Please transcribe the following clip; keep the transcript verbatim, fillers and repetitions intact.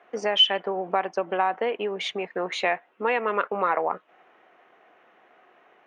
Zeszedł bardzo blady i uśmiechnął się. Moja mama umarła.